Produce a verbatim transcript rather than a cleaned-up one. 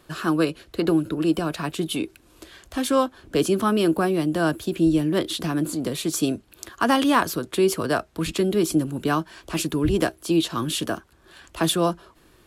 捍卫推动独立调查之举。他说，北京方面官员的批评言论是他们自己的事情，澳大利亚所追求的不是针对性的目标，它是独立的，基于常识的。他说，